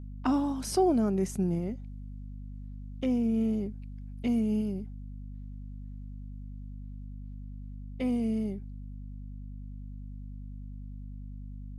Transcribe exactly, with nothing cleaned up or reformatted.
ああ、そうなんですね。ええええええええ